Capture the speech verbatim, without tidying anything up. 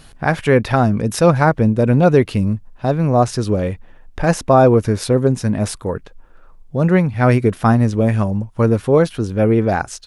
After a time it so happened that another king, having lost his way, passed by with his servants and escort, wondering how he could find his way home, for the forest was very vast.